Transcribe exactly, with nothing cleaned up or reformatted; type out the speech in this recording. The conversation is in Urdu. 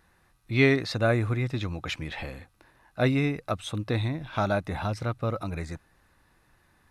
یہ صدائے حریت جموں کشمیر ہے۔ آئیے اب سنتے ہیں حالات حاضرہ پر انگریزی